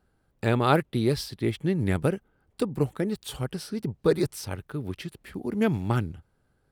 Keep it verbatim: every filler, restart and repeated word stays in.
M R T S سٹیشنہٕ نیبر تہٕ برٛونٛہہ کنہ ژھۄٹہٕ سۭتۍ بٔرتھ سڑکہٕ وٕچھتھ پھیوٗر مےٚ من۔